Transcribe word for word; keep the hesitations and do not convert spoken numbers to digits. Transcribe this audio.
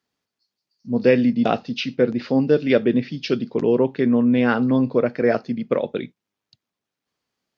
Modelli didattici per diffonderli a beneficio di coloro che non ne hanno ancora creati di propri.